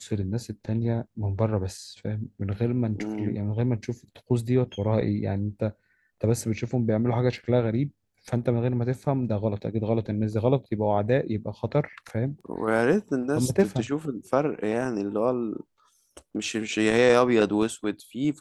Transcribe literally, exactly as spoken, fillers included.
للناس التانية من بره بس، فاهم؟ من غير ما نشوف، امم. يعني من غير ما نشوف الطقوس ديت وراها ايه. يعني انت انت بس بتشوفهم بيعملوا حاجة شكلها غريب، فانت من غير ما تفهم ده غلط، اكيد غلط، الناس دي غلط، يبقى اعداء، يبقى خطر، فاهم؟ ويا ريت طب ما الناس ت- تفهم. تشوف الفرق، يعني اللي هو ال- مش مش هي ابيض واسود في